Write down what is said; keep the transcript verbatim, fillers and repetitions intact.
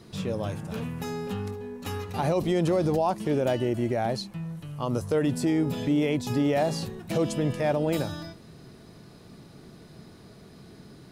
your lifetime. I hope you enjoyed the walkthrough that I gave you guys on the thirty-two B H D S Coachman Catalina.